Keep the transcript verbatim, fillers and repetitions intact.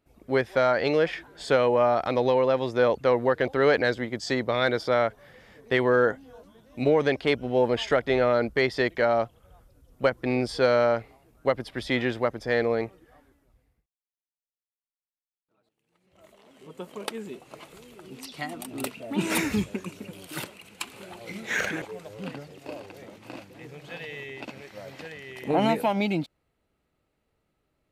with uh, English, so uh, on the lower levels they'll, they're working through it, and as we could see behind us, uh, they were more than capable of instructing on basic uh, weapons, uh, weapons procedures, weapons handling. What the fuck is it? It's cat food. I don't know if I'm eating.